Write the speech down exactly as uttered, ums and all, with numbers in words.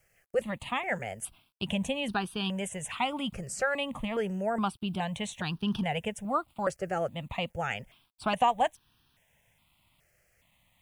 With retirements, it continues by saying this is highly concerning. Clearly, more must be done to strengthen Connecticut's workforce development pipeline. So I thought, let's